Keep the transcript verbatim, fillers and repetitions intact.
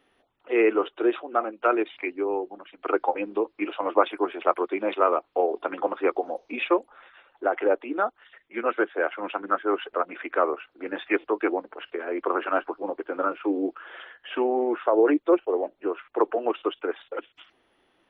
Eh, los tres fundamentales que yo bueno siempre recomiendo, y son los básicos, es la proteína aislada, o también conocida como I S O, la creatina y unos B C A, son unos aminoácidos ramificados. Bien es cierto que bueno pues que hay profesionales pues bueno que tendrán su sus favoritos, pero bueno, yo os propongo estos tres.